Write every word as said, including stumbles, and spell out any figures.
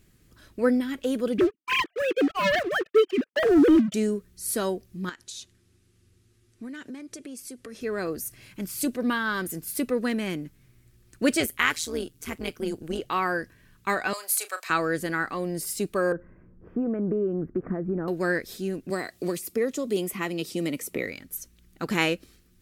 we're not able to do, do so much. We're not meant to be superheroes and super moms and super women, which is actually technically we are our own superpowers and our own super human beings because, you know, we're hum- we're we're spiritual beings having a human experience. Okay?